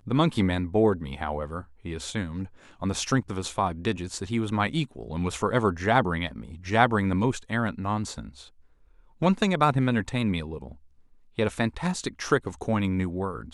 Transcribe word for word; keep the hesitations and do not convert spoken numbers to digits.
The monkey man bored me, however. He assumed, on the strength of his five digits, that he was my equal and was forever jabbering at me, jabbering the most errant nonsense. One thing about him entertained me a little. He had a fantastic trick of coining new words.